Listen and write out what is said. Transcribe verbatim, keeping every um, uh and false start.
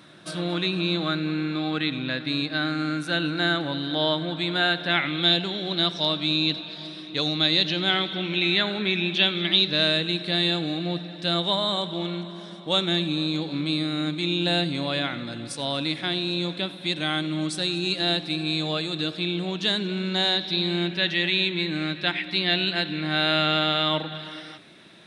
رسوله والنور الذي أنزلنا والله بما تعملون خبير يوم يجمعكم ليوم الجمع ذلك يوم التغابن ومن يؤمن بالله ويعمل صالحا يكفر عنه سيئاته ويدخله جنات تجري من تحتها الأنهار